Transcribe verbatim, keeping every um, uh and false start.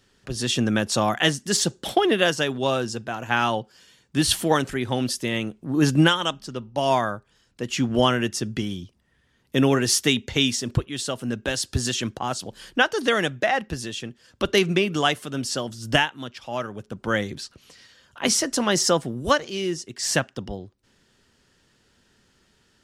position the Mets are. As disappointed as I was about how this four and three homestand was not up to the bar that you wanted it to be in order to stay pace and put yourself in the best position possible. Not that they're in a bad position, but they've made life for themselves that much harder with the Braves. I said to myself, what is acceptable